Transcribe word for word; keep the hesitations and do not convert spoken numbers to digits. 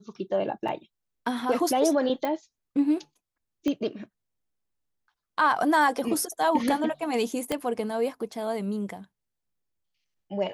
poquito de la playa. Ajá, pues justo... playas bonitas. Uh-huh. Sí, dime. Ah, nada, que justo estaba buscando lo que me dijiste porque no había escuchado de Minca. Bueno,